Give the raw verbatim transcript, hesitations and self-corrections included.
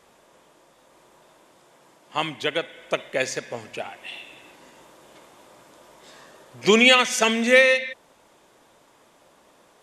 हम जगत तक कैसे पहुंचाएं, दुनिया समझे